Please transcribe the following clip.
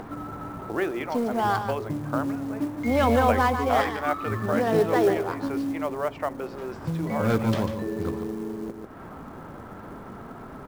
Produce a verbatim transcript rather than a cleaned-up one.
Really, you don't have to be closing permanently? 你有没有发现越来越在意了？ He says, you know, the restaurant business is too hard.